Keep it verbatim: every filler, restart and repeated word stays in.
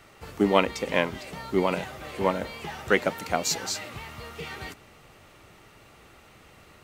We want it to end. We want to, we want to break up the councils.